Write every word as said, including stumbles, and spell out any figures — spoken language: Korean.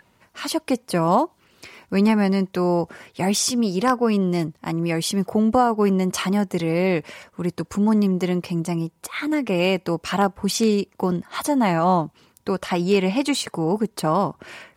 하셨겠죠? 왜냐면은 또 열심히 일하고 있는 아니면 열심히 공부하고 있는 자녀들을 우리 또 부모님들은 굉장히 짠하게 또 바라보시곤 하잖아요. 또 다 이해를 해주시고, 그쵸?